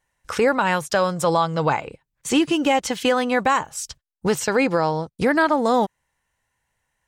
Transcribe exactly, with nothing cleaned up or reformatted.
Clear milestones along the way so you can get to feeling your best. With Cerebral, you're not alone.